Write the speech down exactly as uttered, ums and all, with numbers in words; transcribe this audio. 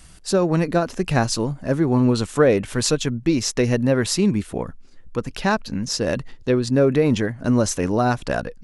So when it got to the castle, everyone was afraid for such a beast they had never seen before, but the captain said there was no danger unless they laughed at it.